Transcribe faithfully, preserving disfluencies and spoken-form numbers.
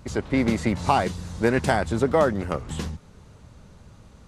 piece of P V C pipe, then attaches a garden hose.